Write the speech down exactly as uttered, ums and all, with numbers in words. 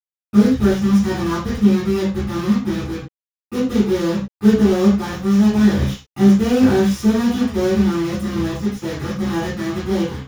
Most persons have an opportunity of becoming acquainted. If they do, with the old platform of Irish, as they are so much employed among its enlisted circle to have a kind of labor.